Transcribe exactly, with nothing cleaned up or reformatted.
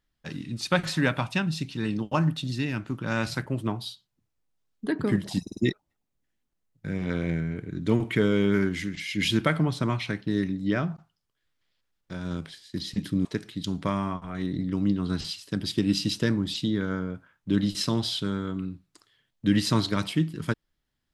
C'est pas que ça lui appartient, mais c'est qu'il a le droit de l'utiliser un peu à sa convenance. Il peut D'accord. l'utiliser. Euh, donc, euh, je ne sais pas comment ça marche avec les- l'I A. Euh, parce que c'est c'est tout nouveau. Peut-être qu'ils ont pas, ils l'ont mis dans un système, parce qu'il y a des systèmes aussi euh, de licences, euh, de licences gratuites. Enfin,